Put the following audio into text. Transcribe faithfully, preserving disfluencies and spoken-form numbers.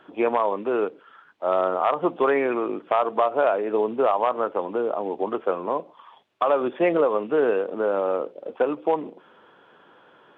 முக்கியமா வந்து அரசு துறைகள் சார்பாக இதை வந்து அவேர்னஸை வந்து அவங்க கொண்டு செல்லணும். பல விஷயங்களை வந்து இந்த செல்போன்